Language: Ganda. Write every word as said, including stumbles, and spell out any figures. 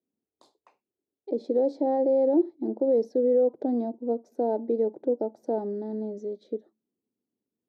Ekiro kya leero enkuba esuubirwa okutonnya okuva ku ssaawa bbiri okutuuka ku ssaawa munaana ez'ekiro.